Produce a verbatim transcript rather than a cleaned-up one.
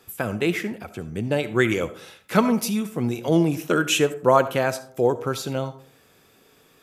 Foundation After Midnight Radio, coming to you from the only third shift broadcast for personnel